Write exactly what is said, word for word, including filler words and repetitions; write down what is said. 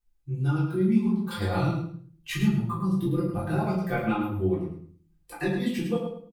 ناکٲمی ہُند خیال چھُنہٕ مکمل طور بغاوت کرناون وول تہٕ امہ وز چھُس بہٕ